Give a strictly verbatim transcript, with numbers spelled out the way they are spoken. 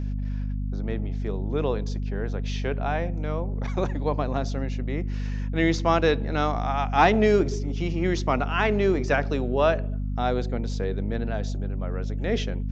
because it made me feel a little insecure. It's like, should I know like what my last sermon should be? And he responded, you know, I, I knew, he, he responded, I knew exactly what I was going to say the minute I submitted my resignation.